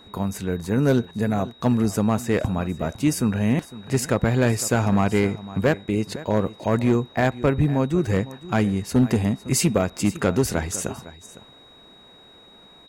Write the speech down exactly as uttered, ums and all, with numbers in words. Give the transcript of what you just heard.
Councillor general जनाब कमरुज़्ज़मा से हमारी बातचीत सुन रहे हैं, जिसका पहला हिस्सा हमारे वेब पेज और ऑडियो ऐप पर भी मौजूद है। आइए सुनते हैं इसी बातचीत का दूसरा हिस्सा।